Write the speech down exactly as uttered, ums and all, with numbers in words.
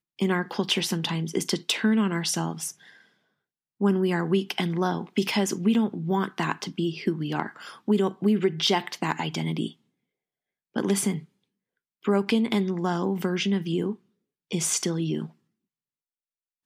in our culture sometimes is to turn on ourselves when we are weak and low, because we don't want that to be who we are. We don't, we reject that identity. But listen, broken and low version of you is still you.